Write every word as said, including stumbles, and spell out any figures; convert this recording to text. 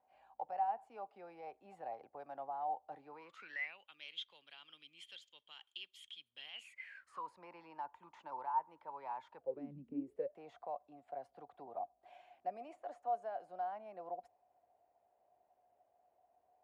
Operacijo, ki jo je Izrael poimenoval Rjoveči lev, ameriško obrambno ministrstvo pa epski bes, so usmerili na ključne uradnike, vojaške poveljnike in strateško infrastrukturo. Na Ministrstvo za zunanje in evropske